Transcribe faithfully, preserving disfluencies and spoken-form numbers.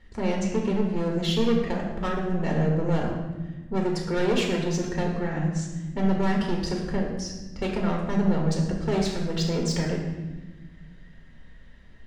Plans begin a view of the sheeted cut part of the meadow below, with its grayish ridges of cut grass and the black heaps of coats, taken off by the mowers at the place from which they had started.